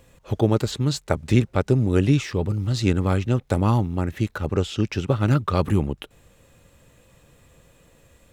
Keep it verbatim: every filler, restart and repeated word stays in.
حکومتس منٛز تبدیلی پتہٕ مٲلی شعبن منٛز ینہٕ واجنیٚو تمام منفی خبرو سۭتۍ چھس بہٕ ہناہ گابریومُت۔